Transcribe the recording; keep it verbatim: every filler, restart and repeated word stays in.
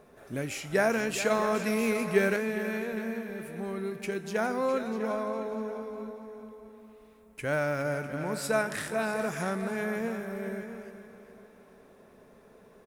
لشگر شادی گرفت ملک جهان را، کرد مسخر همه